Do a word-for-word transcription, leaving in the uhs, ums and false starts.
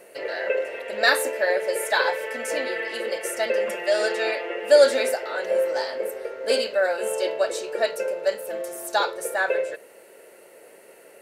The massacre of his staff continued, even extending to villager, villagers on his lands. Lady Burroughs did what she could to convince him to stop the savagery.